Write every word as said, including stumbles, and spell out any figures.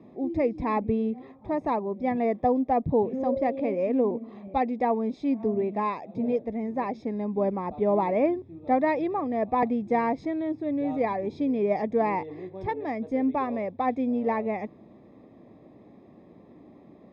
ဦးထိပ်ထားပြီးထွက်စာကိုပြန်လည်သုံးသပ်ဖို့ဆုံးဖြတ်ခဲ့တယ်လို့ပါတီတာဝန်ရှိသူတွေကဒီနေ့သတင်းစာရှင်းလင်းပွဲမှာပြောပါတယ်။ဒေါက်တာအေးမောင်နဲ့ပါတီကြားရှင်းလင်းဆွေးနွေးစရာတွေရှိနေတဲ့အတွက်ထပ်မံကျင်းပမဲ့ပါတီညီလာခံ